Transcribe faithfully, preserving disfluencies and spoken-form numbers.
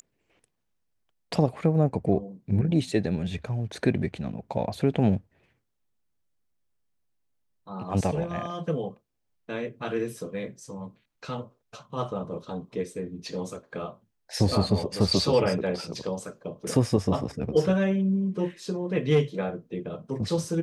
ただこれをなんかこう、無理してでも時間を作るべきなのか、それとも、ああ、なんだそれろうね。は、でも、だい、あれですよね。その、か、かパートナーとの関係性に時間を割くか、そうそうそうそあの、うそうそうそうそう、将来に対して時間を割くかっていうのは、そうそうそうそう、まあ、おそういうこと、そういうこと。互いにどっちもで利益があるっていうか、どっちをする